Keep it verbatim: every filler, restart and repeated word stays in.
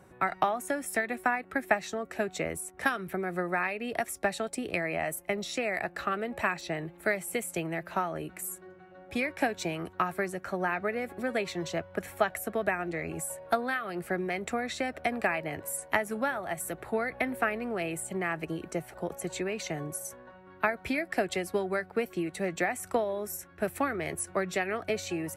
are also certified professional coaches, come from a variety of specialty areas, and share a common passion for assisting their colleagues. Peer coaching offers a collaborative relationship with flexible boundaries, allowing for mentorship and guidance, as well as support and finding ways to navigate difficult situations. Our peer coaches will work with you to address goals, performance, or general issues